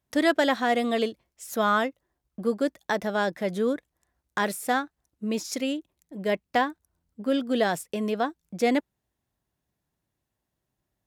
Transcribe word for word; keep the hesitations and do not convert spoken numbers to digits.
മധുരപലഹാരങ്ങളിൽ സ്വാൾ, ഗുഗുത് അഥവാ ഖജൂർ, അർസ, മിശ്രി, ഗട്ട, ഗുൽഗുലാസ് എന്നിവ ജന